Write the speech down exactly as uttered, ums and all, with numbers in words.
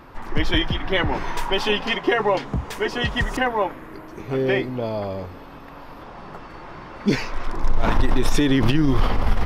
Make sure you keep the camera on. Make sure you keep the camera on. Make sure you keep the camera on. Heck nah. Gotta get this city view.